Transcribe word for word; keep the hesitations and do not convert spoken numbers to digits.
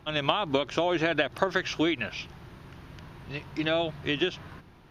And in my book, it's always had that perfect sweetness. You know, it just